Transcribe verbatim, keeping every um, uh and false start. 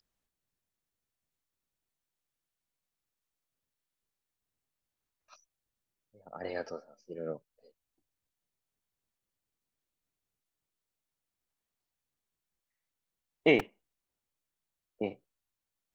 いや、ありがとうございます。いろいろ。ええ、ええ。